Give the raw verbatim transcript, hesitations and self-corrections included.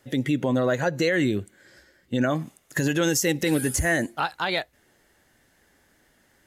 people and they're like, how dare you? You know, because they're doing the same thing with the tent. I, I got